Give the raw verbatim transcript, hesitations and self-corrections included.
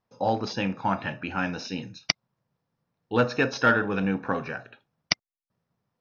all the same content behind the scenes. Let's get started with a new project.